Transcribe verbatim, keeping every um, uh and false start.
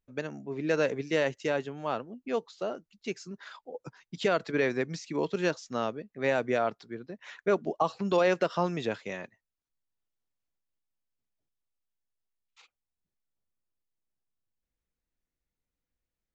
benim bu villada villaya ihtiyacım var mı? Yoksa gideceksin o iki artı bir evde mis gibi oturacaksın abi, veya bir artı birde, ve bu aklında o evde kalmayacak yani.